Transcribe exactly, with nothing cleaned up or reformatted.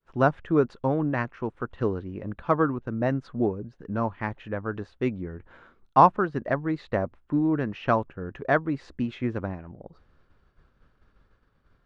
left to its own natural fertility and covered with immense woods that no hatchet ever disfigured, offers at every step food and shelter to every species of animals.